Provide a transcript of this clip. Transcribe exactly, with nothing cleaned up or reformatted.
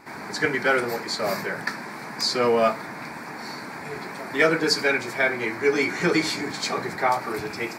it's going to be better than what you saw up there. So uh, the other disadvantage of having a really, really huge chunk of copper is it takes